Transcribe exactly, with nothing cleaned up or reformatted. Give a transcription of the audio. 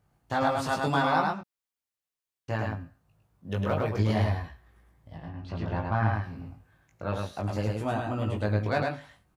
dalam satu malam jam jam berapa itu? Iya, ya, jam berapa? Terus Mas Zaid cuma menunjukkan itu kan